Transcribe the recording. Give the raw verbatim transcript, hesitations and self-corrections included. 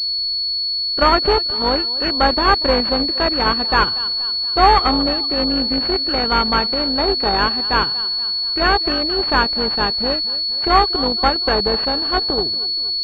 Project હોય એ બધા present કર્યા હતા. તો અમને તેની વિઝિટ લેવા માટે લઈ ગયા હતા. ત્યાં તેની સાથે સાથે ચોકનું પણ પ્રદર્શન હતું.